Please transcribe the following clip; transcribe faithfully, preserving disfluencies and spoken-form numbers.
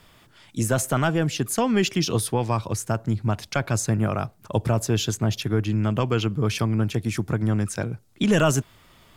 I zastanawiam się, co myślisz o słowach ostatnich Matczaka seniora. O pracy szesnaście godzin na dobę, żeby osiągnąć jakiś upragniony cel. Ile razy